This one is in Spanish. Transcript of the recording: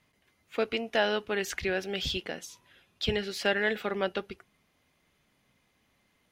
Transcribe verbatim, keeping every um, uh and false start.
Fue pintado por escribas mexicas, quienes usaron el formato pictórico de la pintura.